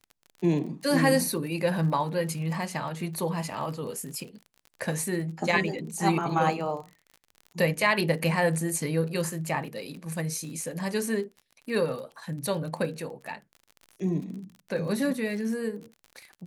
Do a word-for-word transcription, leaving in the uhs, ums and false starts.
嗯，就是他是属于一个很矛盾的情绪，他想要去做他想要做的事情，可是家里的资源妈妈又对家里的给他的支持又又是家里的一部分牺牲，他就是又有很重的愧疚感。嗯，对，我就觉得就是